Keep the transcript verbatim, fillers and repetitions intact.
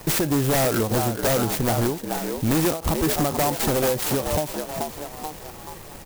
C'est déjà le résultat, le scénario. Les attrapés ce matin, petit relais sur trente.